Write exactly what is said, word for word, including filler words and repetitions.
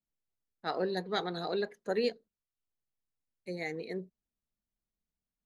هقول لك بقى، ما انا هقول لك الطريقه. يعني انت